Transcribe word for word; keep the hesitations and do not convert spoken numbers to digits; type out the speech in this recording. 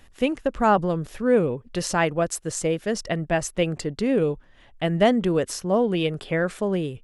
Think the problem through, decide what's the safest and best thing to do, and then do it slowly and carefully.